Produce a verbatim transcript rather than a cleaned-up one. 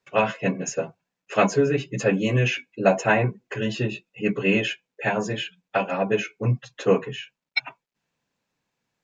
Sprachkenntnisse: Französisch, Italienisch, Latein, Griechisch, Hebräisch, Persisch, Arabisch und Türkisch.